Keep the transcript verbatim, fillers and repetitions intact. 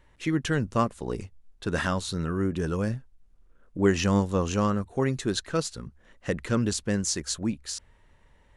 She returned thoughtfully to the house in the Rue de l'Ouest, where Jean Valjean, according to his custom, had come to spend six weeks.